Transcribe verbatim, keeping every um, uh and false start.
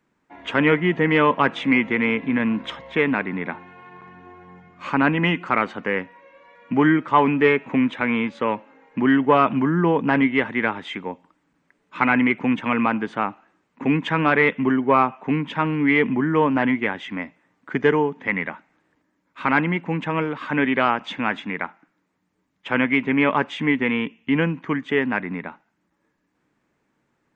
저녁이 되며 아침이 되니 이는 첫째 날이니라. 하나님이 가라사대 물 가운데 궁창이 있어 물과 물로 나뉘게 하리라 하시고, 하나님이 궁창을 만드사 궁창 아래 물과 궁창 위에 물로 나뉘게 하시매 그대로 되니라. 하나님이 궁창을 하늘이라 칭하시니라. 저녁이 되며 아침이 되니 이는 둘째 날이니라.